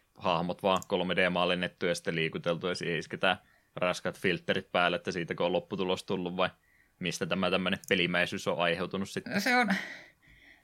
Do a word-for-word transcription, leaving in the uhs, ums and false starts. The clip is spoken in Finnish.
hahmot vaan kolme D-mallinnettu ja sitten liikuteltu ja siihen isketään raskat filterit päälle, että siitäkö on lopputulos tullut vai mistä tämä tämmöinen pelimäisyys on aiheutunut sitten? Se on,